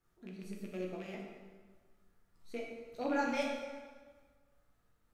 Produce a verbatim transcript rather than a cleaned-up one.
Aquí se puede comer. Sí, obra de